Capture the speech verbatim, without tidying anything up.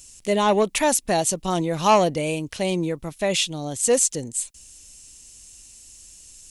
then I will trespass upon your holiday and claim your professional assistance.